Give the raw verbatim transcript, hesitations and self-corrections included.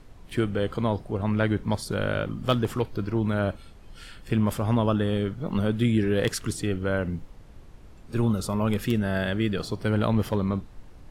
YouTube-kanal hvor han legger ut masse veldig flotte dronefilmer, for han har veldig han har dyr, eksklusiv drone, så han lager fine videoer, så det vil jeg anbefale meg